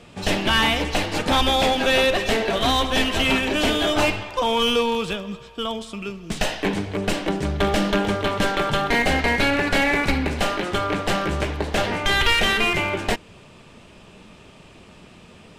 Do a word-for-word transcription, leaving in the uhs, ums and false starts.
Tonight, so come on, baby, pull off them shoes. We gonna lose them lonesome blues.